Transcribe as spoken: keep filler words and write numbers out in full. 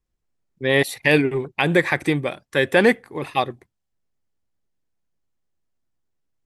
ماشي حلو، عندك حاجتين بقى: تايتانيك والحرب.